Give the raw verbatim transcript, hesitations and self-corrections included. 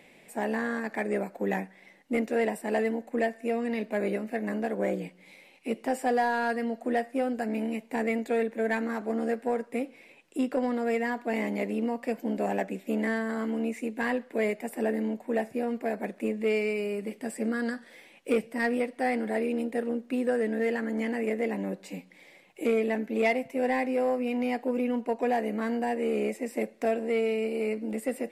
Sala cardiovascular, dentro de la sala de musculación en el pabellón Fernando Argüelles. Esta sala de musculación también está dentro del programa Abono Deporte y como novedad pues añadimos que junto a la piscina municipal pues esta sala de musculación pues a partir de, de esta semana está abierta en horario ininterrumpido de nueve de la mañana a diez de la noche. El ampliar este horario viene a cubrir un poco la demanda de ese sector de, de ese sector